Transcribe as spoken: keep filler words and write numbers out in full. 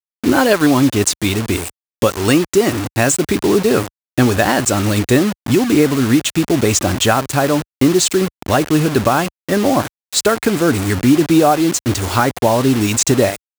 Not everyone gets B two B, but LinkedIn has the people who do. And with ads on LinkedIn, you'll be able to reach people based on job title, industry, likelihood to buy, and more. Start converting your B two B audience into high-quality leads today